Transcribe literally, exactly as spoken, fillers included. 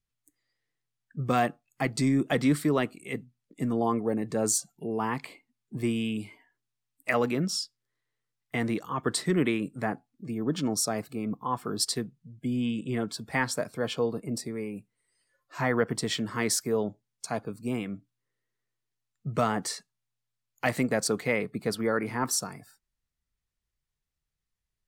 But I do I do feel like it in the long run it does lack the elegance and the opportunity that the original Scythe game offers to be, you know, to pass that threshold into a high repetition, high skill type of game. But I think that's okay because we already have Scythe.